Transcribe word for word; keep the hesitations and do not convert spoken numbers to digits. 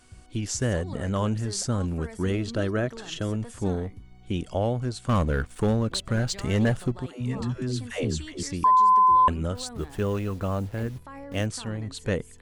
He said, and on his Son with rays direct shone full, he all his Father full expressed ineffably into his face received, and thus the filial Godhead answering spake,